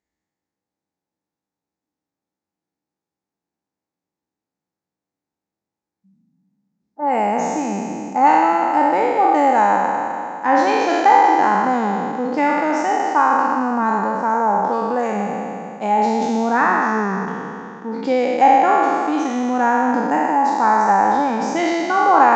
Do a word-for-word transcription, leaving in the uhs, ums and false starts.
É, sim, é, é bem moderado. A gente até que dá bem, porque é o que eu sempre falo aqui com meu marido, eu falo, ó, o problema é a gente morar junto. Porque é tão difícil de morar junto até com os pais da gente. Se a gente não morar